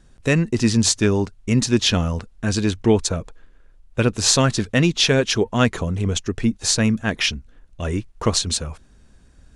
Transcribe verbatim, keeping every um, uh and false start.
Then it is instilled into the child as it is brought up that at the sight of any church or icon he must repeat the same action, that is, cross himself.